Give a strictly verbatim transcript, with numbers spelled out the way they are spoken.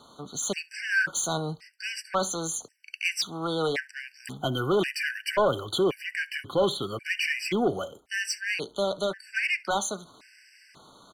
books and horses. It's really and they're really territorial too. If you get too close to them, they chase you away. They're they're aggressive.